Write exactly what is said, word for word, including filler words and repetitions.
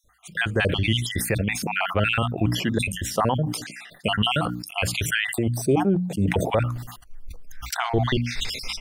Pierre d'abri qui fermait son avant au-dessus de la descente. Comment est-ce que ça a été utile et pourquoi? Ah oui.